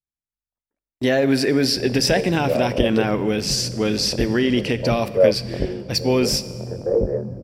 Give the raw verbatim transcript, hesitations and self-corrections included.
Yeah, it was it was the second half of that game now was was it really kicked off because I suppose